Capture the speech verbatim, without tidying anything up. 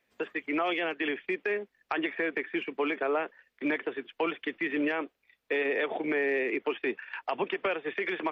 Σας ξεκινάω για να αντιληφθείτε, αν και ξέρετε εξίσου πολύ καλά, την έκταση της πόλης και τι ζημιά ε, έχουμε υποστεί. Από εκεί πέρα, σε σύγκριση με